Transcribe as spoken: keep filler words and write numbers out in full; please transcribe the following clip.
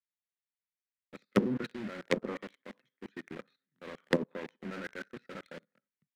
Es troba un vecindat de tres respostes possibles, de les quals sols una d'aquestes serà certa.